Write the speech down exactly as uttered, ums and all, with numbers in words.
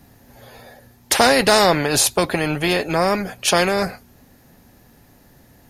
Tai Dam is spoken in Vietnam, China,